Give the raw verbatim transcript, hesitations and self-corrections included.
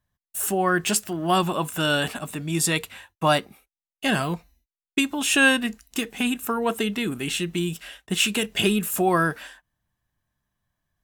for just the love of the of the music, but you know, people should get paid for what they do. They should be they should get paid for